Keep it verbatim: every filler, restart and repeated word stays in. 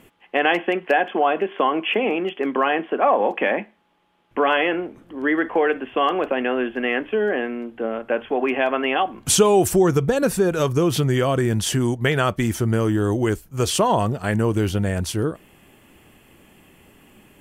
And I think that's why the song changed, and Brian said, oh, okay. Brian re-recorded the song with I Know There's an Answer, and uh, that's what we have on the album. So for the benefit of those in the audience who may not be familiar with the song, I Know There's an Answer,